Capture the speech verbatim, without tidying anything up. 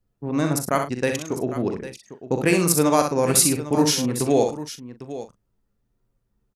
вони насправді дещо обурюють. Україна звинуватила Росію в порушенні двох